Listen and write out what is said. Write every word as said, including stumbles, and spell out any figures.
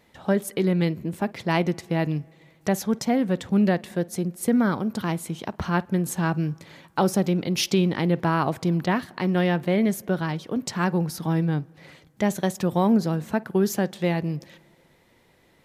Holzelementen verkleidet werden. Das Hotel wird hundertvierzehn Zimmer und dreißig Apartments haben. Außerdem entstehen eine Bar auf dem Dach, ein neuer Wellnessbereich und Tagungsräume. Das Restaurant soll vergrößert werden.